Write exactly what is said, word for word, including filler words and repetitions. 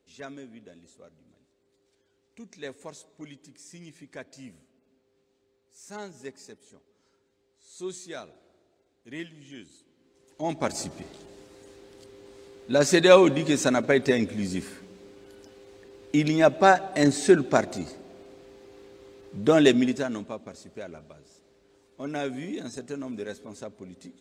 jamais vu dans l'histoire du Mali. Toutes les forces politiques significatives, sans exception, sociales, religieuses, ont participé. La C E D E A O dit que ça n'a pas été inclusif. Il n'y a pas un seul parti dont les militants n'ont pas participé à la base. On a vu un certain nombre de responsables politiques